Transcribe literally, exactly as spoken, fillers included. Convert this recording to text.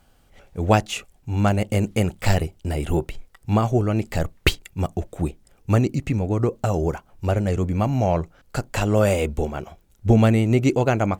wach mane en en kare Nairobi ma hulo ni kar pi ma okwe mane ipimo godo aora mar Nairobi mamol kakalo e bomano. Bomani nigi oganda ma